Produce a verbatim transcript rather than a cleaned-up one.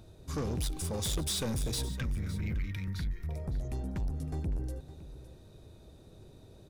Probes for subsurface W M E readings.